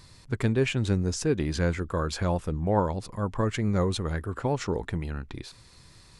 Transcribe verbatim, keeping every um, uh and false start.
The conditions in the cities as regards health and morals are approaching those of agricultural communities.